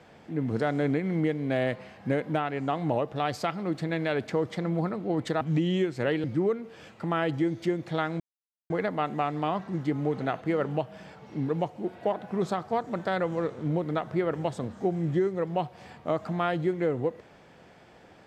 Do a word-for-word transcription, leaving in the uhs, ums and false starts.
ra nơi những miền này na để nóng mỏi phai sáng đôi cho nên là cho cho nó muốn nó ngồi cho đi sẽ đây là yuan mai dương chương khang mới đã bàn bàn máu cứ chỉ một nạp phía và bỏ bỏ cốt cua sa cốt bàn tay rồi một nạp phía và bỏ sòng cung dương rồi bỏ mai dương đều vượt